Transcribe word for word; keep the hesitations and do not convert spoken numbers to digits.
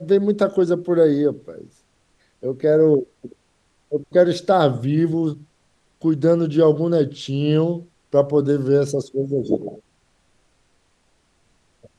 Vem muita coisa por aí, rapaz. Eu quero, eu quero estar vivo, cuidando de algum netinho para poder ver essas coisas.